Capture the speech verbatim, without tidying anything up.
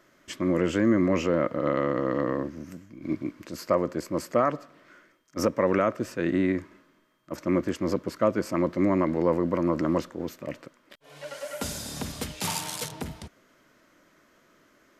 В режимі може е, ставитись на старт, заправлятися і автоматично запускатись. Саме тому вона була вибрана для морського старту.